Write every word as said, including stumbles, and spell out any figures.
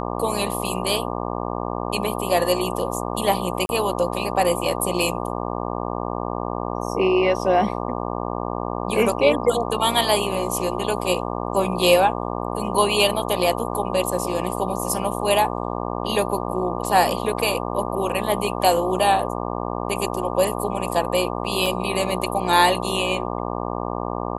con el fin de investigar delitos y la gente que votó que le parecía excelente. Sí, o sea, Yo es creo que que ellos no yo, toman a la dimensión de lo que conlleva que un gobierno te lea tus conversaciones como si eso no fuera lo que ocurre, o sea, es lo que ocurre en las dictaduras, de que tú no puedes comunicarte bien libremente con alguien